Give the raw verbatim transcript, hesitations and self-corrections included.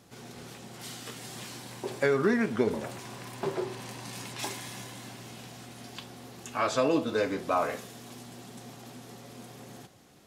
È really good. A salute, everybody.